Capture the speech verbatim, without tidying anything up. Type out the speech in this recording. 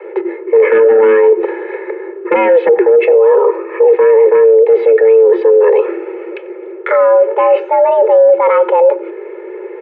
I should coach you well if, I, if I'm disagreeing with somebody. Oh, there's so many things that I could